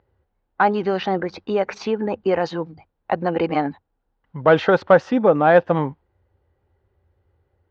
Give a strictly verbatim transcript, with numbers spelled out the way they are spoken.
Они должны быть и активны, и разумны одновременно. Большое спасибо. На этом